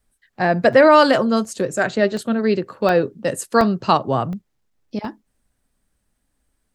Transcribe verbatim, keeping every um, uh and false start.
Um, but there are little nods to it. So actually, I just want to read a quote that's from part one. Yeah.